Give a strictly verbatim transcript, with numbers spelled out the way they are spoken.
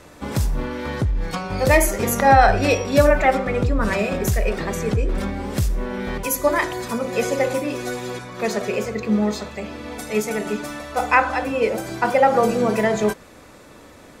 तो गाइस इसका ये ये वाला ट्राइपॉड मैंने क्यों मंगाया है, इसका एक खासियत है, इसको ना हम लोग ऐसे करके भी कर सकते हैं, ऐसे करके मोड़ सकते हैं, तो ऐसे करके। तो आप अभी अकेला ब्लॉगिंग वगैरह जो